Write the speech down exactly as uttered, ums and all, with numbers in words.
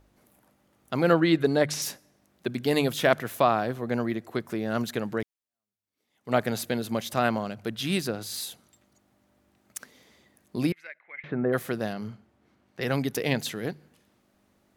I'm going to read the next, the beginning of chapter five. We're going to read it quickly, and I'm just going to break it. We're not going to spend as much time on it. But Jesus leaves that question there for them. They don't get to answer it.